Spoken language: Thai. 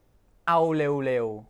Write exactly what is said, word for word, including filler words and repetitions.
เอาเร็วๆ